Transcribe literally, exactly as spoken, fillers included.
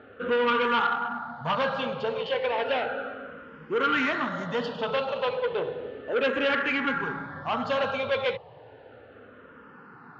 ಗೋವಾಗಲ್ಲ ಭಗತ್ ಸಿಂಗ್, ಚಂದ್ರಶೇಖರ್ ಆಜಾದ್ ಇವರೆಲ್ಲ ಏನು ಈ ದೇಶಕ್ಕೆ ಸ್ವತಂತ್ರ ತಂದುಕೊಟ್ಟರು. ಅವರ ಹೆಸರು ಯಾಕೆ ತೆಗಿಬೇಕು? ಆ ವಿಚಾರ ತೆಗಿಬೇಕೆ?